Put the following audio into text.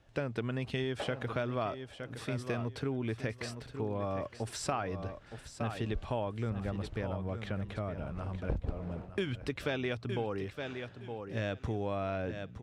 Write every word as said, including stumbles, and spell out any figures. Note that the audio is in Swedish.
Det inte, men ni kan ju försöka själva. Det finns det en otrolig text på Offside när Filip Haglund, gamla spelaren, var krönikör där, när han berättar om en utekväll i Göteborg, eh, på